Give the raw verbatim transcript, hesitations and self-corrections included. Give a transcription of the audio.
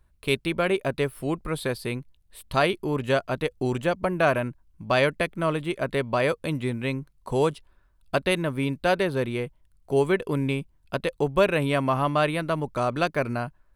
ਖੇਤੀਬਾੜੀ ਅਤੇ food processing, ਸਥਾਈ ਊਰਜਾ ਅਤੇ ਊਰਜਾ ਭੰਡਾਰਨ, ਬਾਇਓਟੈਕਨੋਲੋਜੀ ਅਤੇ ਬਾਇਓਇੰਜੀਨੀਅਰਿੰਗ, ਖੋਜ ਅਤੇ ਨਵੀਨਤਾ ਦੇ ਜ਼ਰੀਏ ਕੋਵਿਡ ਉੱਨੀ ਅਤੇ ਉੱਭਰ ਰਹੀਆਂ ਮਹਾਮਾਰੀਆਂ ਦਾ ਮੁਕਾਬਲਾ ਕਰਨਾ